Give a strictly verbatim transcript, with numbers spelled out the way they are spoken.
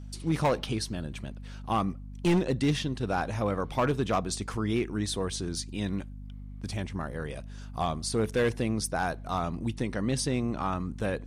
we call it case management. Um, in addition to that, however, part of the job is to create resources in the Tantramar area. Um, so if there are things that um, we think are missing, um, that